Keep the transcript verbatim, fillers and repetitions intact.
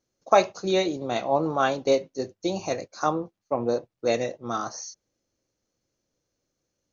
quite clear in my own mind that the thing had come from the planet Mars.